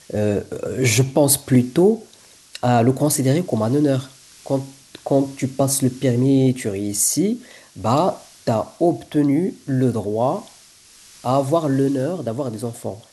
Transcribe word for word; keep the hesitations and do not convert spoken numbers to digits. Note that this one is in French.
Euh, je pense plutôt à le considérer comme un honneur. Quand, quand tu passes le permis, tu réussis, bah, tu as obtenu le droit à avoir l'honneur d'avoir des enfants.